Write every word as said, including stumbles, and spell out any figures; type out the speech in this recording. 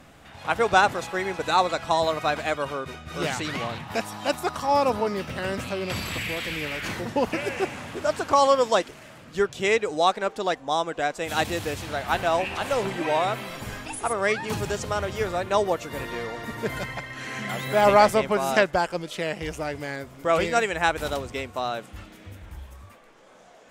I feel bad for screaming, but that was a call-out if I've ever heard or yeah. seen one. That's that's the call-out of when your parents tell you not to put the fork in the electrical board. That's a call-out of, like, your kid walking up to, like, mom or dad saying, I did this. She's like, I know. I know who you are. I've been raising you for this amount of years. I know what you're going to do. Now Russell puts five. his head back on the chair. He's like, man. Bro, he's not even happy that that was game five.